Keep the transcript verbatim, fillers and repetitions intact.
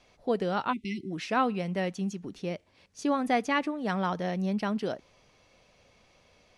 获得二百五十澳元的经济补贴，希望在家中养老的年长者